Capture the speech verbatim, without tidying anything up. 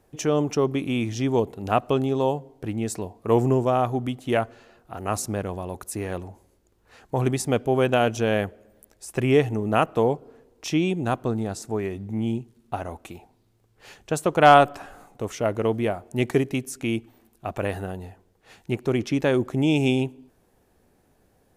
Niečom, čo by ich život naplnilo, prinieslo rovnováhu bytia a nasmerovalo k cieľu. Mohli by sme povedať, že striehnú na to, čím naplnia svoje dni a roky. Častokrát to však robia nekriticky a prehnane. Niektorí čítajú knihy